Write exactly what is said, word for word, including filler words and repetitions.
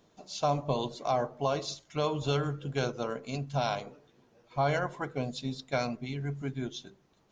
Samples are placed closer together in time; higher frequencies can be reproduced.